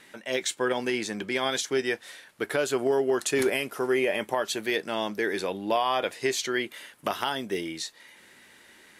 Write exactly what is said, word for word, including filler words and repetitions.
an expert on these, and to be honest with you, because of World War Two and Korea and parts of Vietnam, there is a lot of history behind these.